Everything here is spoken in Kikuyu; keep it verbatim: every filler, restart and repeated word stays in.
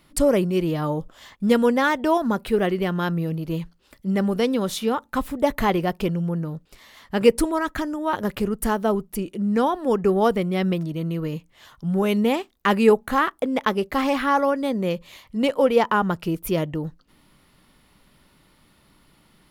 tora-inĩ rĩao. Nyamũ na andũ makĩũra rĩrĩa mamĩonire. Na mũthenya ũcio kabunda karĩ gakenu mũno. Gagĩtumũra kanua gakĩruta thauti, no mũndũ wothe nĩamenyire nĩwe. Mwene agĩũka agĩkahe haro nene nĩ ũrĩa amakĩtie andũ.